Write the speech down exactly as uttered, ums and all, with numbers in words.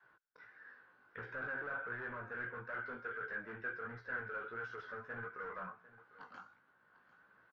Esta regla prohíbe mantener contacto entre pretendiente tronista mientras dure su estancia en el programa.